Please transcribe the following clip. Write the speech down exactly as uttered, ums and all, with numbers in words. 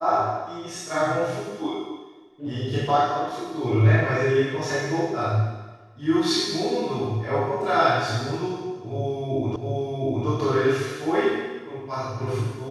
e estragam o futuro. E que impactam no futuro, né? Mas aí ele consegue voltar. E o segundo é o contrário. O segundo, o, o, o doutor ele foi para o futuro.